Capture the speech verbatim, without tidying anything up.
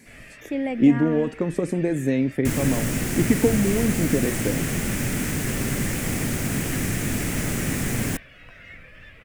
Que legal. E de um outro como se fosse um desenho feito à mão. E ficou muito interessante.